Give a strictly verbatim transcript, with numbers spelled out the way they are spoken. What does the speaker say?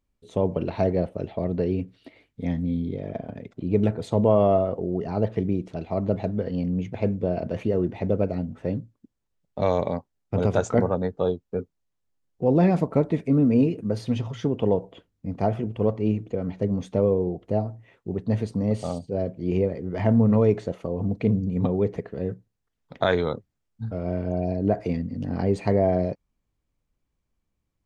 تتصاب ولا حاجة، فالحوار ده ايه يعني، آه، يجيب لك إصابة ويقعدك في البيت. فالحوار ده بحب يعني، مش بحب أبقى فيه أوي، بحب أبعد عنه، فاهم؟ اه اه. فأنت وانت عايز فكرت؟ تتمرن ايه طيب كده؟ والله أنا فكرت في ام ام ايه، بس مش هخش بطولات. يعني أنت عارف البطولات ايه، بتبقى محتاج مستوى وبتاع، وبتنافس اه. ناس، آه، هي بيبقى همه إن هو يكسب، فهو ممكن يموتك، فاهم؟ ايوه. فلا يعني أنا عايز حاجة